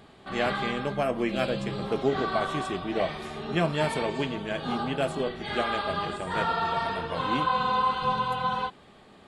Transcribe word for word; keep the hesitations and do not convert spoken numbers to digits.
ဘုရားခင်တော့ဘာဝေငါတဲ့ချိန်မှာတဘိုးကိုပါရှိစေပြီးတော့မြောက်များဆိုတော့ဝိညာဉ်များဤမိသားစုအပြောင်းလဲပါတဲ့အကြောင်းနဲ့တူတာမှန်ပါပြီ